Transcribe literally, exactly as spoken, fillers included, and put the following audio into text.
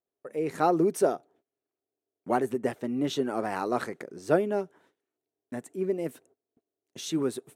or a chalutza. What is the definition of a halachic zayna? That's even if she was